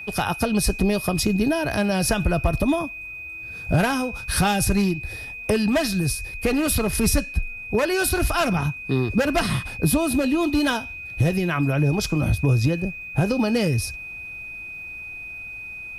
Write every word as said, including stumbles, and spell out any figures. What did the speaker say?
اقل من ستمائة وخمسين دينار انا سامبل ابارتمون، راهو خاسرين. المجلس كان يصرف في ست ولا يصرف أربعة، بربح زوز مليون دينار، هذه نعملوا عليها مشكل نحسبوها زيادة. هذوما ناس